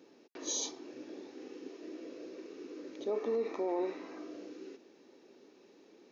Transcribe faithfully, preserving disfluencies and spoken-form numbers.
теплый пол